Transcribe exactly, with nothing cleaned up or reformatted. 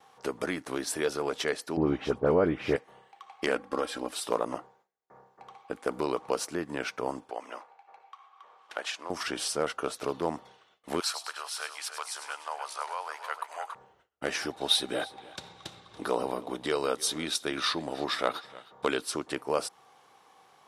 то бритвой срезала часть туловища товарища и отбросила в сторону. Это было последнее, что он помнил. Очнувшись, Сашка с трудом высвободился из-под земляного завала и как мог ощупал себя. Голова гудела от свиста и шума в ушах, по лицу текла